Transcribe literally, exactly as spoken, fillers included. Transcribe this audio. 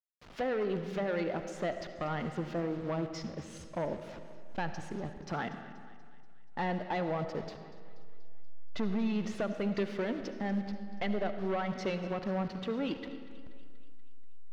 very, very upset by the very whiteness of fantasy at the time. And I wanted to read something different and ended up writing what I wanted to read.